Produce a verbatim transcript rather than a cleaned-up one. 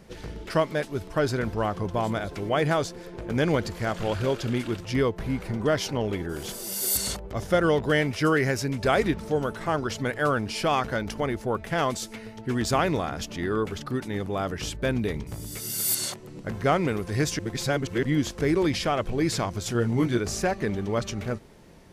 Trump met with President Barack Obama at the White House and then went to Capitol Hill to meet with G O P congressional leaders. A federal grand jury has indicted former Congressman Aaron Schock on twenty-four counts. He resigned last year over scrutiny of lavish spending. A gunman with a history of abuse fatally shot a police officer and wounded a second in western Pennsylvania.